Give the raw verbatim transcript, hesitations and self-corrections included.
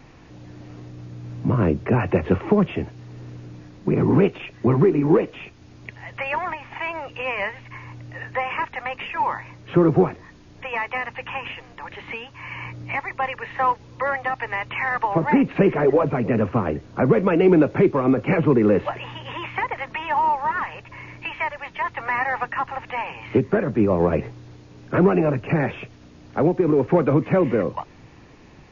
My God, that's a fortune. We're rich. We're really rich. The only thing is, they have to make sure. Sure of what? The identification, don't you see? Everybody was so burned up in that terrible wreck. For Pete's sake, I was identified. I read my name in the paper on the casualty list. Well, he, he said it'd be all right. He said it was just a matter of a couple of days. It better be all right. I'm running out of cash. I won't be able to afford the hotel bill. Well,